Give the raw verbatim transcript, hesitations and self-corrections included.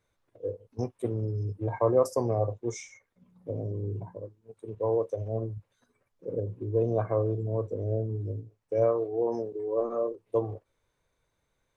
ممكن اللي حواليه أصلا ما يعرفوش يعني اللي حواليه، ممكن يبقى هو تمام، بيبين اللي حواليه إن هو تمام وبتاع، وهو من جواه متدمر.